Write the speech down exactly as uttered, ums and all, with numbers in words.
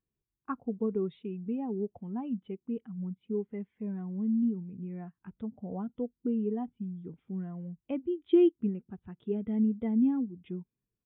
A kò gbọdọ̀ ṣe ìgbéyàwó kan láì jẹ́ pé àwọn tí ó fẹ́ fẹ́ra wọn ní òmìnira àtọkànwá tó péye láti yàn fúnra wọn. Ẹbí jẹ́ ìpìlẹ̀ pàtàkì àdánidá ní àwùjọ.